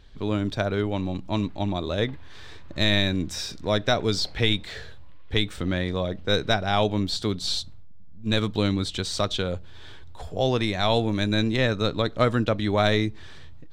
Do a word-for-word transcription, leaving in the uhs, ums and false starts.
Valoom tattoo on my, on on my leg, and like that was peak peak for me. Like that that album stood. Never Bloom was just such a quality album, and then yeah, the, like over in W A,